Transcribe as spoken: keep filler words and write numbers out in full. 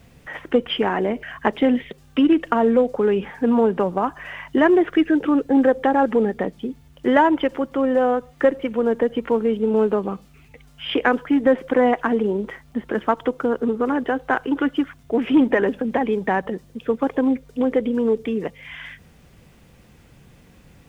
speciale, acel spirit al locului în Moldova, l-am descris într-un îndreptar al bunătății, la începutul cărții Bunătății povești din Moldova. Și am scris despre alint, despre faptul că în zona aceasta, inclusiv cuvintele sunt alintate, sunt foarte multe diminutive.